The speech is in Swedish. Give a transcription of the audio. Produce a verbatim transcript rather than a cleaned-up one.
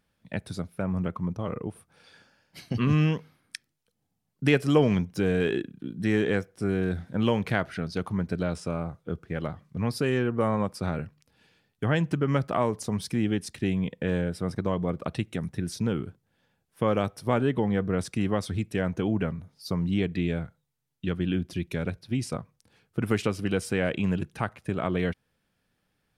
femtonhundra kommentarer. Uff. Mm. Det är ett långt, det är ett, en lång caption så jag kommer inte läsa upp hela. Men hon säger bland annat så här. Jag har inte bemött allt som skrivits kring eh, Svenska Dagbladet-artikeln tills nu. För att varje gång jag börjar skriva så hittar jag inte orden som ger det jag vill uttrycka rättvisa. För det första så vill jag säga innerligt tack till alla er